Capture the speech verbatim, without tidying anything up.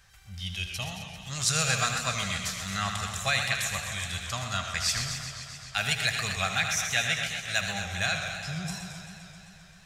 Dit de temps, onze heures vingt-trois minutes. On a entre trois et quatre fois plus de temps d'impression avec la Cobra Max qu'avec la Banggood Lab pour